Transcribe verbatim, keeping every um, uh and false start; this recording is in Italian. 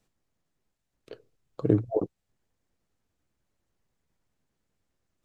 con i voli.